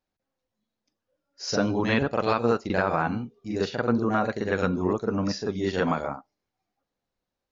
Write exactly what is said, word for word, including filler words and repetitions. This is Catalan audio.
Sangonera parlava de tirar avant i deixar abandonada aquella gandula que només sabia gemegar.